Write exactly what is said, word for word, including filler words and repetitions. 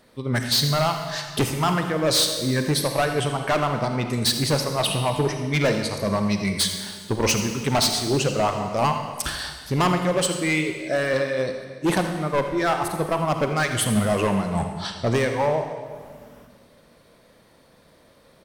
τότε μέχρι σήμερα. Και θυμάμαι κιόλας, γιατί στο Φράγκες όταν κάναμε τα meetings, ήσασταν ένας από τους ανθρώπους που μίλαγε σε αυτά τα meetings του προσωπικού και μας εξηγούσε πράγματα. Θυμάμαι κιόλας ότι ε, είχατε την οτροπία αυτό το πράγμα να περνάει και στον εργαζόμενο. Δηλαδή, εγώ